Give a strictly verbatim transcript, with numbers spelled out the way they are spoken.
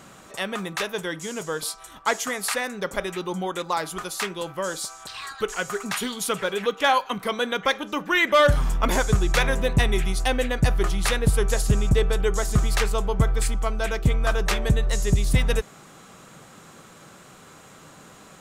eminent death of their universe. I transcend their petty little mortal lives with a single verse. But I've written two, so better look out, I'm coming up back with the rebirth. I'm heavenly, better than any of these Eminem effigies, and it's their destiny. They better rest in peace, cause I'll go back to sleep. I'm not a king, not a demon, an entity. Say that it